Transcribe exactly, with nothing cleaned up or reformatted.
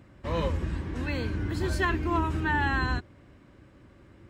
اوه وي باش نشاركوهم